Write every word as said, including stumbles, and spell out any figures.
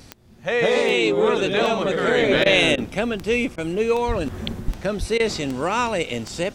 Hey, we're the Del McCoury Band, coming to you from New Orleans. Come see us in Raleigh in September.